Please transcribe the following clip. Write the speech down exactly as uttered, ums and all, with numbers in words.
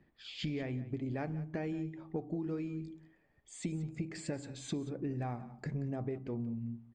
Ŝiaj brilantaj okuloj sin fiksas sur la knabeton.